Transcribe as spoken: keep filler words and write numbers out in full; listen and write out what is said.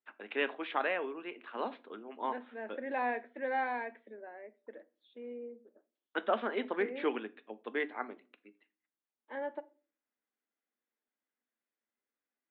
بعد كده يخشوا عليا ويقولوا لي انت خلصت؟ اقول لهم اه. بس بس ريلاكس ريلاكس ريلاكس شيء. انت اصلا ايه طبيعه شغلك او طبيعه عملك انت؟ انا